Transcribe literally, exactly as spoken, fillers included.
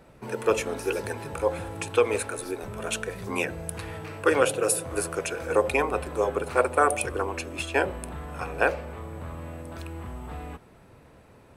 Te prociąg z legendy Pro, czy to mnie wskazuje na porażkę? Nie. Ponieważ teraz wyskoczę rokiem na tego Bret Harta, przegram oczywiście, ale